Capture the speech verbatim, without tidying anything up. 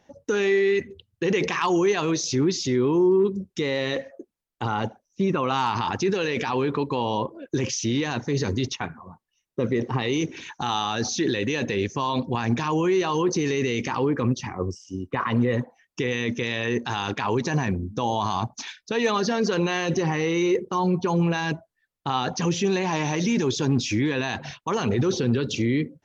對你哋教會有少少嘅啊知道啦嚇，知道你哋教會嗰個歷史係非常之長啊，特別喺啊雪梨呢個地方，華人教會有好似你哋教會咁長時間嘅嘅嘅啊教會真係唔多嚇，所以我相信咧，即係喺當中咧啊，就算你係喺呢度信主嘅咧，可能你都信咗主